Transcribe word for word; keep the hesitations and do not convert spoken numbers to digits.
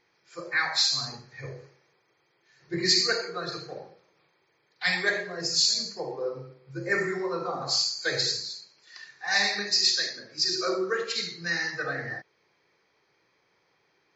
for outside help. Because he recognised the problem. And he recognised the same problem that every one of us faces. And he makes this statement. He says, "O wretched man that I am."